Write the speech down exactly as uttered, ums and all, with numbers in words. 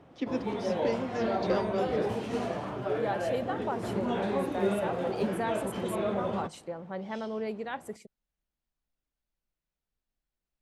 Kibrit kutusu peynir deneyeceğim ben. Ya şeyden başlayalım istersen. Hani egzersiz kısmından başlayalım. Hani hemen oraya girersek şimdi